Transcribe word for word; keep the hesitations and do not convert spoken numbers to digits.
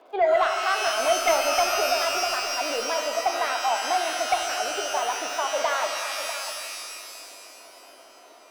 ไม่รู้ล่ะถ้าหาไม่เจอคุณต้องคืนหน้าที่พักฉันหรือไม่คุณก็ต้องลาออกไม่งั้นคุณต้องหาวิธีการรับผิดชอบให้ได้